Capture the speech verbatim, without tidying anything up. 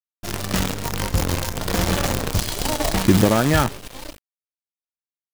Підрання.